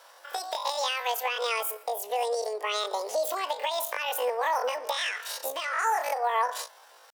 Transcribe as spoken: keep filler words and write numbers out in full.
I think that Eddie Alvarez right now is, is really needing branding. He's one of the greatest fighters in the world, no doubt. He's been all over the world.